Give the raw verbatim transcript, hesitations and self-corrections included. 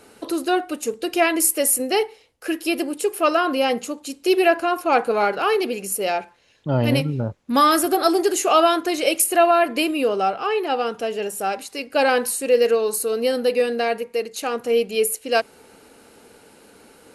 otuz dört buçuktu. Kendi sitesinde kırk yedi buçuk falandı. Yani çok ciddi bir rakam farkı vardı. Aynı bilgisayar. Aynen Hani öyle. mağazadan alınca da şu avantajı ekstra var demiyorlar. Aynı avantajlara sahip. İşte garanti süreleri olsun, yanında gönderdikleri çanta hediyesi filan.